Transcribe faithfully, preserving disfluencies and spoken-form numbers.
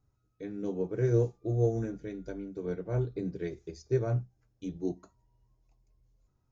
En Novo Brdo hubo un enfrentamiento verbal entre Esteban y Vuk.